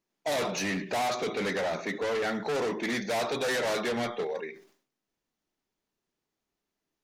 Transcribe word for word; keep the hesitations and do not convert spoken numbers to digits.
Oggi il tasto telegrafico è ancora utilizzato dai radioamatori.